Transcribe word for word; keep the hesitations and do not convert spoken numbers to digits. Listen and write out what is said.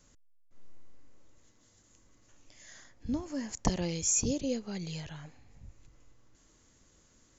новая вторая серия валера